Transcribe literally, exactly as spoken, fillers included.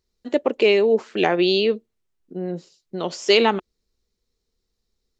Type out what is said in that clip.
porque, uff, la vi, mm, no sé, la